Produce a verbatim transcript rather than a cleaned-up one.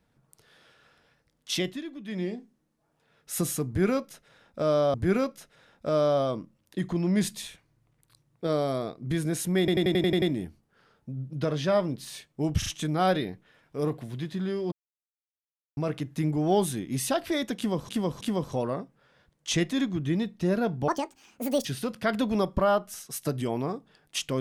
Четири години се събират, а, бират а, икономисти, а, бизнесмени, държавници, общинари, ръководители от маркетинголози и всякакви е такива, такива, такива хора. Четири години те работят, за да изчислят как да го направят стадиона, че той